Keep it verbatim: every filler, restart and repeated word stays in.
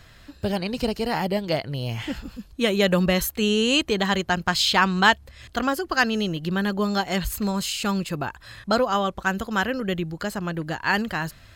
Pekan ini kira-kira ada nggak nih ya? Ya iya dong Besti, tidak hari tanpa syambat. Termasuk pekan ini nih, gimana gue nggak emosyong coba. Baru awal pekan tuh kemarin udah dibuka sama dugaan kasus